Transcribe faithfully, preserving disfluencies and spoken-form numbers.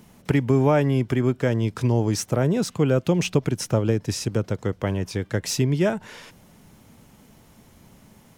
пребывании и привыкании к новой стране, сколь о том, что представляет из себя такое понятие, как семья.